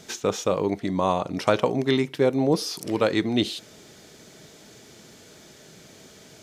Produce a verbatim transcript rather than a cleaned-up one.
dass da irgendwie mal ein Schalter umgelegt werden muss oder eben nicht.